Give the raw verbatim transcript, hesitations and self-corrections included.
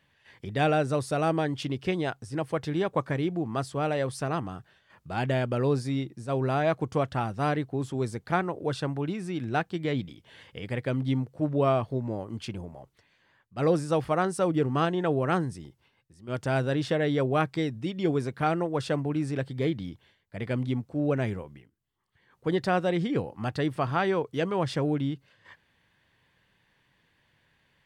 Idara za usalama nchini Kenya zinafuatilia kwa karibu masuala ya usalama baada ya balozi za Ulaya kutoa tahadhari kuhusu uwezekano wa shambulizi la kigaidi e, katika mji mkubwa humo nchini humo. Balozi za Ufaransa, Ujerumani na Uholanzi zimewatahadharisha raia wake dhidi ya uwezekano wa shambulizi la kigaidi katika mji mkuu wa Nairobi. Kwenye tahadhari hiyo, mataifa hayo yamewashauri